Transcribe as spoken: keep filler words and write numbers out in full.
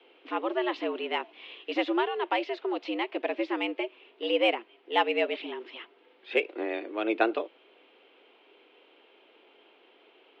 favor de la seguridad y se sumaron a países como China, que precisamente lidera la videovigilancia. Sí, eh, bueno, ¿y tanto?